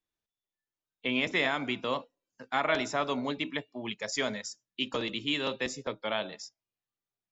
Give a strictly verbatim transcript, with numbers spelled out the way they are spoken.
En este ámbito ha realizado múltiples publicaciones y codirigido tesis doctorales.